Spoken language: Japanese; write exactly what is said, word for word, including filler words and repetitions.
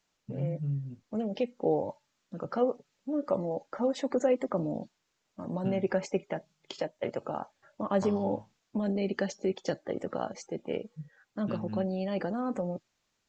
うんで、うん、でも結構、なんか買う、なんかもう買う食材とかも、まあ、マンネリうん。化してきた、きちゃったりとか、まあ、味もああ、マンネリ化してきちゃったりとかしてて、なんか他うんにないかなと思っ